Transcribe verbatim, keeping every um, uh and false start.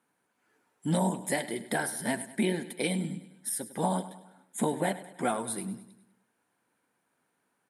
Note that it does have built-in support for web browsing.